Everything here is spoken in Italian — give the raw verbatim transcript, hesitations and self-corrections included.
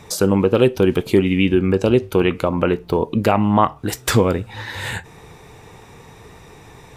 e non beta lettori, perché io li divido in beta lettori e gamma, letto- gamma lettori.